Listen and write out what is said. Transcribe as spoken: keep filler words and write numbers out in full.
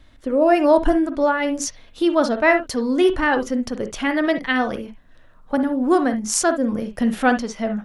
Throwing open the blinds, he was about to leap out into the tenement alley, when a woman suddenly confronted him.